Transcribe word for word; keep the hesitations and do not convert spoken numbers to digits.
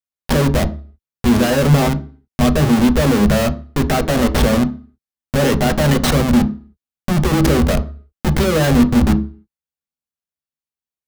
चलता डिजायर ना म्हाका विनिता म्हणटा तूं टाटा नेक्सॉन बरें टाटा नेक्सॉन दी तूं तरी चलता कितले वेळान येतली